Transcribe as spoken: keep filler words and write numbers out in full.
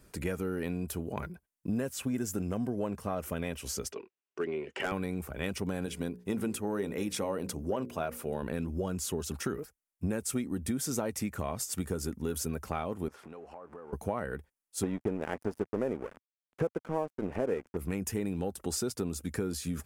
together into one. NetSuite is the number one cloud financial system, bringing accounting, financial management, inventory, and H R into one platform and one source of truth. NetSuite reduces I T costs because it lives in the cloud with no hardware required, so you can access it from anywhere. Cut the cost and headaches of maintaining multiple systems because you've